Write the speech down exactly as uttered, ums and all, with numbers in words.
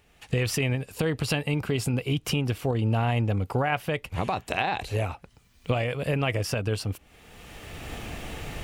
They have seen a thirty percent increase in the eighteen to forty-nine demographic. How about that? Yeah. And like I said, there's some